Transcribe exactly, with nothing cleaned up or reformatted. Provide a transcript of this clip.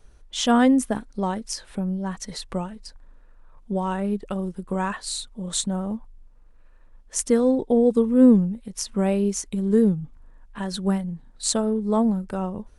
shines that light from lattice bright, wide o'er the grass or snow. Still all the room its rays illume, as when, so long ago,